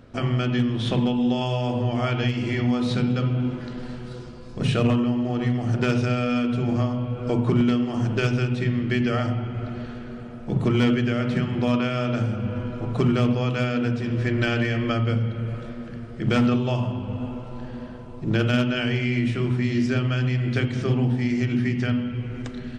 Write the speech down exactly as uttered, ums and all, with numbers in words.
محمد صلى الله عليه وسلم وشر الأمور محدثاتها وكل محدثة بدعة وكل بدعة ضلالة وكل ضلالة في النار. أما بعد، عباد الله، إننا نعيش في زمن تكثر فيه الفتن